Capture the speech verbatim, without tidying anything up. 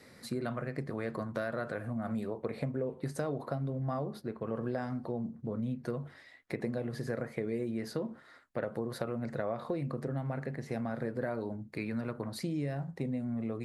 Sí, la marca que te voy a contar a través de un amigo. Por ejemplo, yo estaba buscando un mouse de color blanco, bonito, que tenga luces R G B y eso, para poder usarlo en el trabajo y encontré una marca que se llama Red Dragon, que yo no la conocía, tiene un logo